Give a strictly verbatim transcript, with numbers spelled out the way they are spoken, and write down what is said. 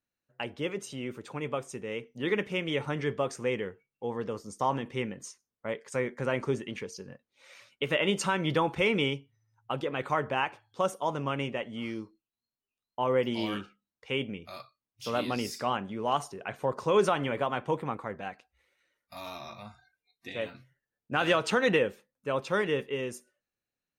I give it to you for twenty bucks today. You're going to pay me one hundred bucks later over those installment payments, right? Because I, because I include the interest in it. If at any time you don't pay me, I'll get my card back plus all the money that you already or, paid me. Uh, so that money is gone. You lost it. I foreclosed on you. I got my Pokemon card back. Uh, damn. Okay. Now the alternative, the alternative is